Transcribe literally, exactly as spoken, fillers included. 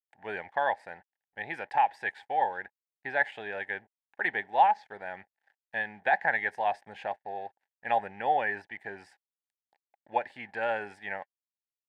William Karlsson. I mean, he's a top six forward. He's actually like a pretty big loss for them, and that kind of gets lost in the shuffle and all the noise because what he does, you know,